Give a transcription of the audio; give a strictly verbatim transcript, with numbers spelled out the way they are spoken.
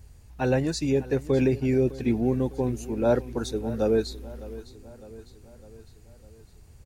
Al año siguiente fue elegido tribuno consular por segunda vez.